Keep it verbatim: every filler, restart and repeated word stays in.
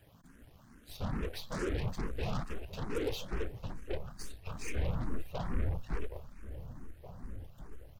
Some experimental data to illustrate influence and show refinement.